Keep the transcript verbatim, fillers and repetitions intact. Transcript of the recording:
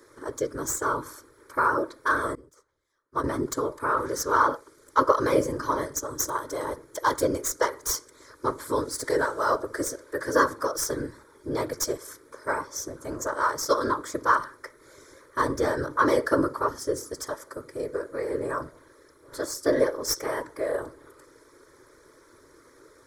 I did myself proud and my mentor proud as well. I got amazing comments on Saturday. I, I didn't expect my performance to go that well because because I've got some negative press and things like that. It sort of knocks you back. And um, I may come across as the tough cookie, but really I'm just a little scared girl.